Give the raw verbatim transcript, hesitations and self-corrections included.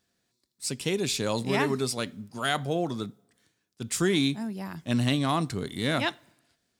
cicada shells where yeah. they would just like grab hold of the, the tree oh, yeah. and hang on to it. Yeah. Yep.